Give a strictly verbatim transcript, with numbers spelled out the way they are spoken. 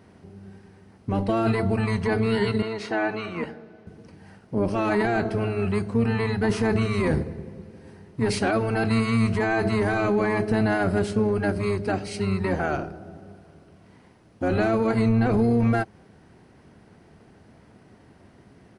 مطالب لجميع الإنسانية وغايات لكل البشرية يسعون لإيجادها ويتنافسون في تحصيلها، ألا وإنه ما